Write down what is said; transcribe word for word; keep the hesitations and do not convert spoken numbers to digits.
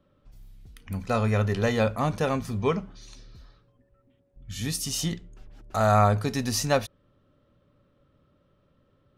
Donc là, regardez, là il y a un terrain de football. Juste ici, à côté de Synapse.